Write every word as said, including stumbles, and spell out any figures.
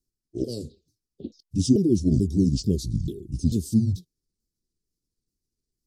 Uh, December is one of the greatest months of the year because of food.